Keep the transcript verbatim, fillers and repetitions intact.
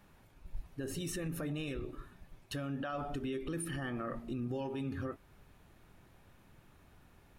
The season finale turned out to be a cliffhanger involving her